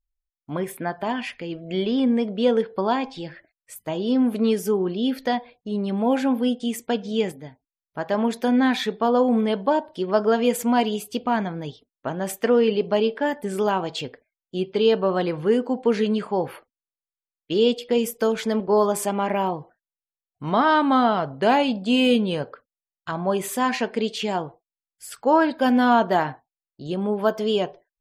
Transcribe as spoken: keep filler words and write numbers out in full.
Мы с Наташкой в длинных белых платьях стоим внизу у лифта и не можем выйти из подъезда, потому что наши полоумные бабки во главе с Марьей Степановной понастроили баррикад из лавочек и требовали выкуп у женихов. Петька истошным голосом орал: «Мама, дай денег!» А мой Саша кричал: «Сколько надо?» Ему в ответ: